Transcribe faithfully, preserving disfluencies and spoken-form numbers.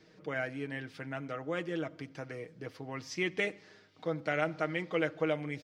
Pues allí en el Fernando Argüelles, en las pistas de, de fútbol siete, contarán también con la Escuela Municipal